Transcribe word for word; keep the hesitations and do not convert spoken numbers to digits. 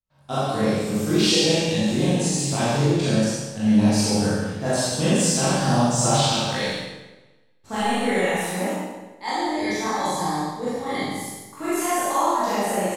Upgrade for free shipping and three hundred sixty-five day returns on your next order. That's quince.com slash upgrade. Planning for your next trip? Elevate your travel style with Quince. Quince has all the jet-setting